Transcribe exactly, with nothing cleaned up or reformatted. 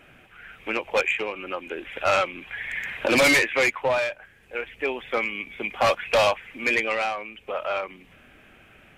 we're not quite sure on the numbers. Um, at the moment it's very quiet. There are still some, some park staff milling around, but um,